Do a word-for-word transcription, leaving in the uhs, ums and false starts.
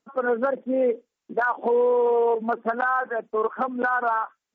په نظر کې دا خو مسله د تورخم لاره